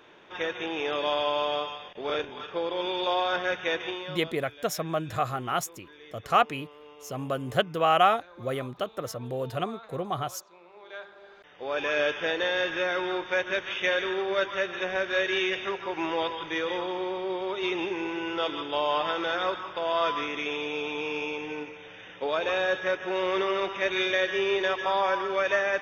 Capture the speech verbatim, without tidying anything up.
यद्यपि रक्तसम्बन्धः नास्ति तथापि सम्बन्धद्वारा वयं तत्र सम्बोधनं कुर्मः स्म। ولا تنازعوا فتفشلوا وتذهب ريحكم واصبروا إن الله مع الصابرين ولا تكونوا كالذين قالوا ولا